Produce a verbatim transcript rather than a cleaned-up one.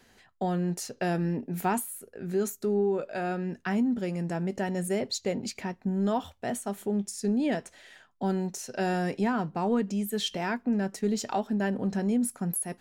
Und ähm, was wirst du ähm, einbringen, damit deine Selbstständigkeit noch besser funktioniert? Und äh, ja, baue diese Stärken natürlich auch in dein Unternehmenskonzept